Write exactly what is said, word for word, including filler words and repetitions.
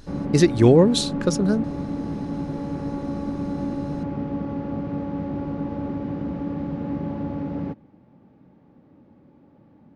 Is it yours, Cousin Hen?